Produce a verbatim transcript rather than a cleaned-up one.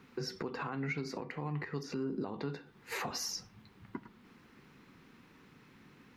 Das botanische Autorenkürzel lautet Voss.